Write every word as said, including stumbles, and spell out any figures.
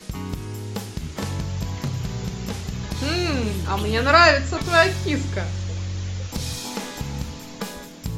Ммм, а мне нравится твоя киска.